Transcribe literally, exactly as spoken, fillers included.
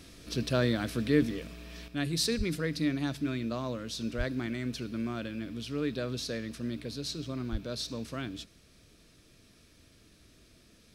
to tell you I forgive you. Now, he sued me for eighteen and a half million dollars and dragged my name through the mud, and it was really devastating for me because this is one of my best little friends.